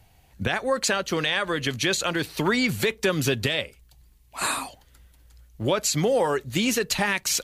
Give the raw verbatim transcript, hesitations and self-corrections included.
That works out to an average of just under three victims a day. Wow. What's more, these attacks